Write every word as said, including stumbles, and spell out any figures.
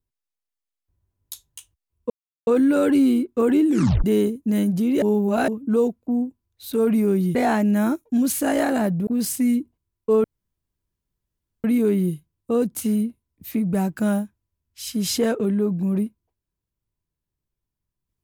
Olórí orílẹ̀-èdè Nàìjíríà Buhari ló kú sórí oyè. Ààrẹ àná Músá Yar'Adua kú sí orí oyè. Ó ti fìgbà kan ṣiṣẹ́ ológun rí.